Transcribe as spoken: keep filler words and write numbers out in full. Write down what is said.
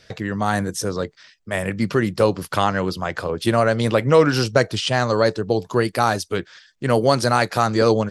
of your mind that says like, man, it'd be pretty dope if Connor was my coach. You know what I mean? Like, no disrespect to Chandler, right? They're both great guys, but you know, one's an icon, the other one